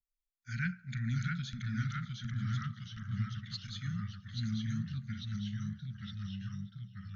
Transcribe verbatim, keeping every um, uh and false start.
Ara reuniu tots els ciutadans de la prestació i el lloc del